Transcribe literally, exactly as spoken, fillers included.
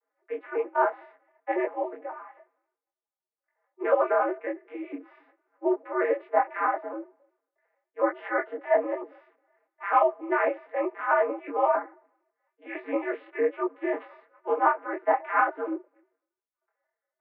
between us and a holy God. No amount of good deeds will bridge that chasm. Your church attendance, how nice and kind you are, using your spiritual gifts will not bridge that chasm.